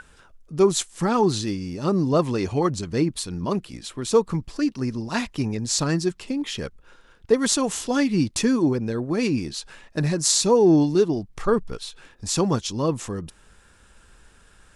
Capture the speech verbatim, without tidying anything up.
Those frowsy, unlovely hordes of apes and monkeys were so completely lacking in signs of kingship. They were so flighty, too, in their ways, and had so little purpose, and so much love for